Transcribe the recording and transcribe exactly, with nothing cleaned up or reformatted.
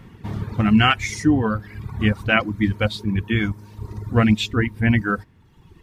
but I'm not sure if that would be the best thing to do, running straight vinegar